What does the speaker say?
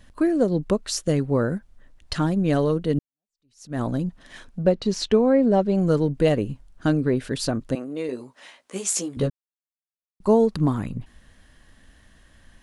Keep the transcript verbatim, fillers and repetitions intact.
Queer little books they were, time-yellowed and smelling, but to story-loving little Betty, hungry for something new, they seemed a gold mine.